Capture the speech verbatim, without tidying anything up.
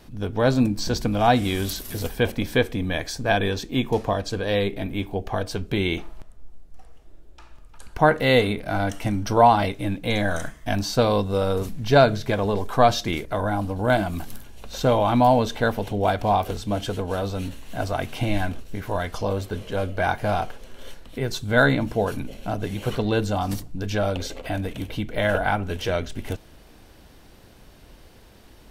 The resin system that I use is a fifty fifty mix. That is equal parts of A and equal parts of B. Part A uh, can dry in air, and so the jugs get a little crusty around the rim. So I'm always careful to wipe off as much of the resin as I can before I close the jug back up. It's very important uh, that you put the lids on the jugs and that you keep air out of the jugs, because